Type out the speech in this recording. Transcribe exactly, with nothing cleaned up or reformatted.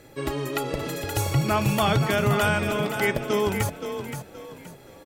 ನಮ್ಮ ಕರುಳನ್ನು ಕಿತ್ತು